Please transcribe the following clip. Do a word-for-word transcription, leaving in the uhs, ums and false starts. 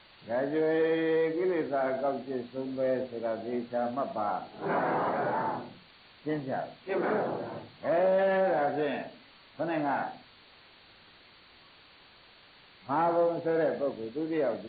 ရာဇဝေကိလေသာကောက်ကျဆုံးပဲဆိုတာသေချာမှတ်ပါရှင်းကြရှင်းပါဘူးအဲဒါဖြင့်ခဏကမဟာဘုံဆိုတဲ့ပုဂ္ဂိုလ်သူတယောက်